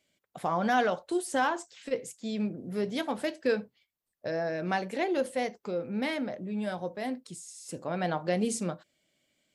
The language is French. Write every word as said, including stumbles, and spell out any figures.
Enfin, on a alors tout ça, ce qui, fait, ce qui veut dire en fait que euh, malgré le fait que même l'Union européenne, qui c'est quand même un organisme